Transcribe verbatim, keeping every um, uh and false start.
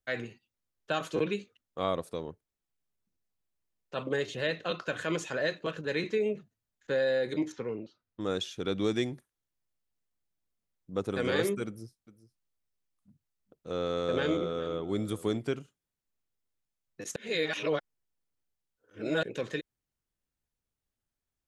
عادي. تعرف تقولي؟ اعرف طبعا. طب ماشي، هات اكتر خمس حلقات واخده ريتنج في جيم اوف ثرونز. ماشي، ريد ويدنج، باتل اوف ذا تمام. باستردز، تمام. آه... وينز اوف وينتر. استحي احلى واحد. أنا- انت قلت لي